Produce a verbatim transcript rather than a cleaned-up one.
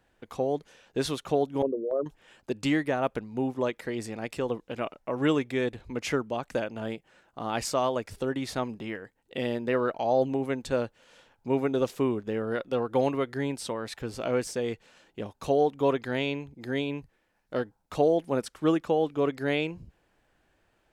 cold. This was cold going to warm. The deer got up and moved like crazy, and I killed a, a really good mature buck that night. Uh, I saw like thirty some deer, and they were all moving to moving to the food. They were they were going to a green source, because I would say, you know, cold, go to grain, green, or cold, when it's really cold, go to grain,